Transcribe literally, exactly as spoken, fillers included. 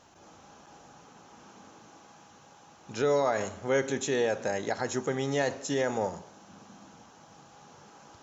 джой выключи это я хочу поменять тему